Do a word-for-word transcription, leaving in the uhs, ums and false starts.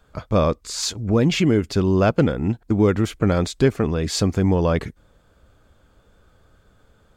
But when she moved to Lebanon, the word was pronounced differently, something more like